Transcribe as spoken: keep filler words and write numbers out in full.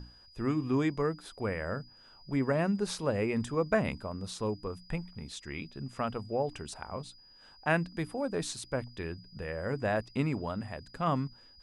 Through Louisburg Square, we ran the sleigh into a bank on the slope of Pinckney Street in front of Walter's house, and before they suspected there that anyone had come,